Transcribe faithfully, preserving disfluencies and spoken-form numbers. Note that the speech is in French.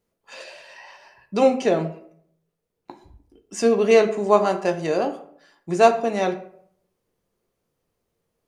Donc, ce réel pouvoir intérieur, vous apprenez à l